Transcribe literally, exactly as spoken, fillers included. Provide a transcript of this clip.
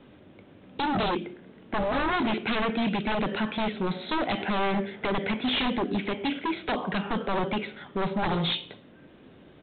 Indeed, the moral disparity between the parties was so apparent that a petition to effectively stop Gaffer politics was launched.